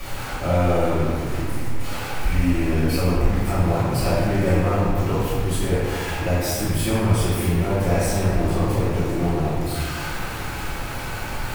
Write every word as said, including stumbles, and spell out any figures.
Euh, puis ça va plus prendre. Ça arrive également beaucoup d'autres, puisque la distribution dans ce film-là est assez imposante avec le gouvernement.